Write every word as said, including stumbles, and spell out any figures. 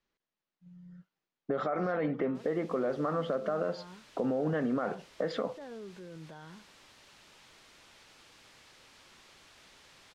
Dejarme a la intemperie con las manos atadas como un animal, ¿eso?